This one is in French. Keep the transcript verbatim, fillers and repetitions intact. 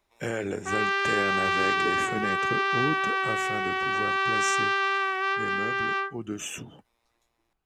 Elles alternent avec les fenêtres hautes afin de pouvoir placer des meubles au-dessous.